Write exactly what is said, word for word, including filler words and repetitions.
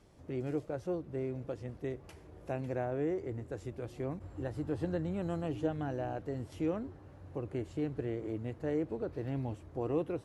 Primeros casos de un paciente tan grave en esta situación. La situación del niño no nos llama la atención porque siempre en esta época tenemos por otros